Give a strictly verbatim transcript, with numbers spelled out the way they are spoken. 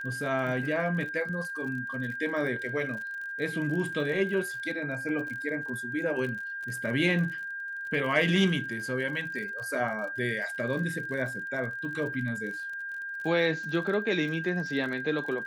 O sea, ya meternos con, con el tema de que, bueno, es un gusto de ellos, si quieren hacer lo que quieran con su vida, bueno, está bien, pero hay límites, obviamente, o sea, de hasta dónde se puede aceptar. ¿Tú qué opinas de eso? Pues yo creo que el límite sencillamente lo, lo,